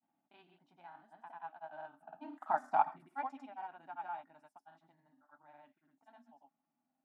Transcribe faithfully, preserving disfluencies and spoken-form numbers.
baby pajamas out of a pink cardstock. Before I take it out of the dye, I'm going to sponge it in the red fruit stems